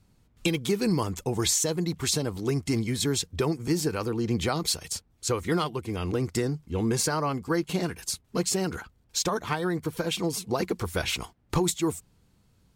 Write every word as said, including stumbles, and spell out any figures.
In a given month, over seventy percent of LinkedIn users don't visit other leading job sites. So if you're not looking on LinkedIn, you'll miss out on great candidates like Sandra. Start hiring professionals like a professional. Post your